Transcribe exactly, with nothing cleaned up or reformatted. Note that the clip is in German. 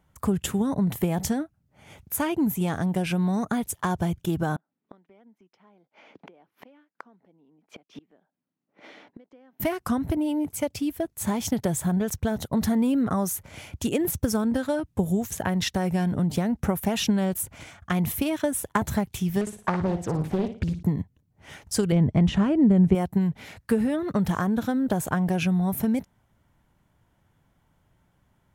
Kultur und Werte? Zeigen Sie Ihr Engagement als Arbeitgeber und werden Sie Teil der Fair Company Initiative. Mit der Fair Company Initiative zeichnet das Handelsblatt Unternehmen aus, die insbesondere Berufseinsteigern und Young Professionals ein faires, attraktives Arbeitsumfeld bieten. Zu den entscheidenden Werten gehören unter anderem das Engagement für Mitarbeiter,